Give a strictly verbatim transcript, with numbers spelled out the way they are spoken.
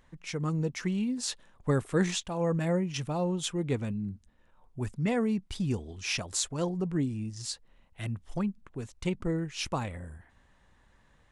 among the trees where first our marriage vows were given, with merry peals shall swell the breeze, and point with taper spire.